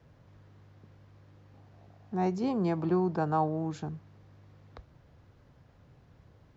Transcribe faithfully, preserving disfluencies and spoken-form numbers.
найди мне блюдо на ужин